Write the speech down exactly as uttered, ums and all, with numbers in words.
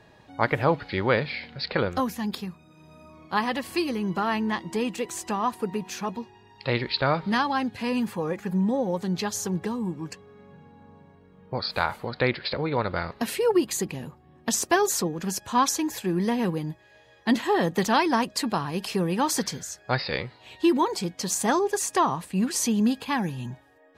I can help if you wish. Let's kill him. Oh, thank you. I had a feeling buying that Daedric staff would be trouble. Daedric staff? Now I'm paying for it with more than just some gold. What staff? What's Daedric staff? What are you on about? A few weeks ago, a spellsword was passing through Leowyn and heard that I liked to buy curiosities. I see. He wanted to sell the staff you see me carrying.